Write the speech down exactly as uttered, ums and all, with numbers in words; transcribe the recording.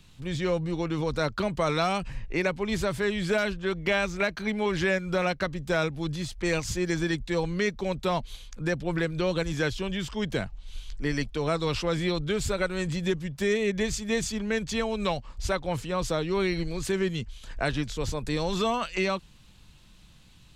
Plusieurs bureaux de vote à Kampala et la police a fait usage de gaz lacrymogène dans la capitale pour disperser les électeurs mécontents des problèmes d'organisation du scrutin. L'électorat doit choisir deux cent quatre-vingt-dix députés et décider s'il maintient ou non sa confiance à Yoweri Museveni, âgé de soixante et onze ans et en